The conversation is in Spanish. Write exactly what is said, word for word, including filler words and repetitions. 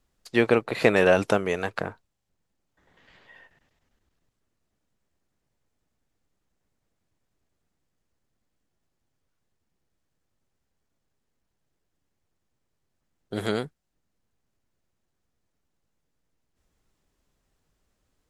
Yo creo que general también acá. Ujú.